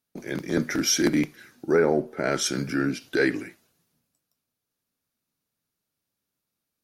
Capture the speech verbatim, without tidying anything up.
and intercity rail passengers daily.